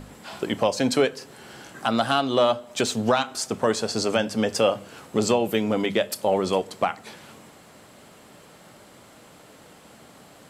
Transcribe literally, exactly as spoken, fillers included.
that you pass into it. And the handler just wraps the processor's event emitter, resolving when we get our result back.